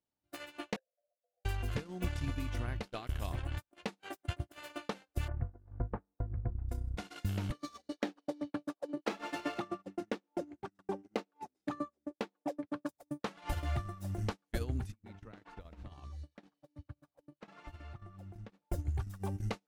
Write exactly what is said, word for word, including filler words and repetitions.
film t v tracks dot com. film t v tracks dot com.